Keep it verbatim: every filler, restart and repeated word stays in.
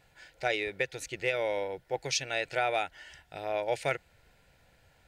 taj betonski deo, pokošena je trava, ofar